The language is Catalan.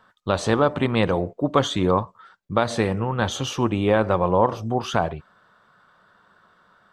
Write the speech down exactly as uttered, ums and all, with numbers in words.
La seva primera ocupació va ser en una assessoria de valors borsaris.